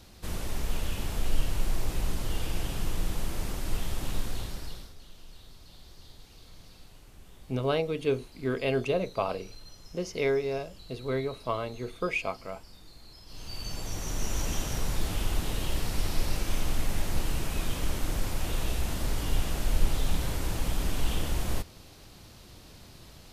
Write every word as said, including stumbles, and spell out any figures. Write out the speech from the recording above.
In the language of your energetic body, this area is where you'll find your first chakra.